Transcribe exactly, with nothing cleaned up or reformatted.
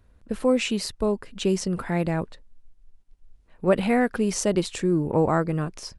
Before she spoke, Jason cried out, "What Heracles said is true, O Argonauts.